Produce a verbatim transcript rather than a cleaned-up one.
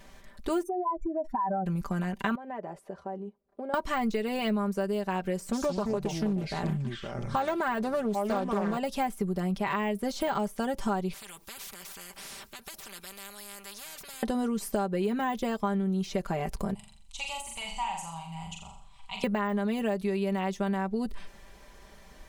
دزد لطیفه فرار میکنن اما نه دست خالی. اونا پنجره امامزاده قبرستون رو با خودشون میبرن. حالا مردم روستا دنبال کسی بودن که ارزش آثار تاریخی رو بشناسه و بتونه به نمایندگی از مردم روستا به یه مرجع قانونی شکایت کنه. چه کسی بهتر از آقای نجوا؟ اگه برنامه رادیویی نجوا نبود،